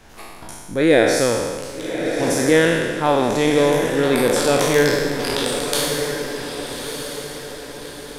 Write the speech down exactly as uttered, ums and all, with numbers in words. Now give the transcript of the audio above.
But yeah, so once again, Hollow Jingle, really good stuff here.